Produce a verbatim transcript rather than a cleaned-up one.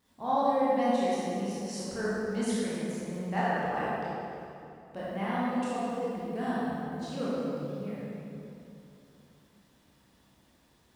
All their adventures had used the superb miscreants in better plight. But now the trouble had begun which you are going to hear.